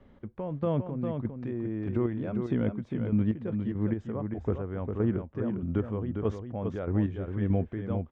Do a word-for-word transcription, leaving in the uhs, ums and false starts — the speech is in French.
Pendant qu'on écoutait Joe Williams, il m'a écouté un auditeur qui voulait savoir pourquoi j'avais employé le terme d'euphorie postprandiale. Oui, j'ai fait mon pédant.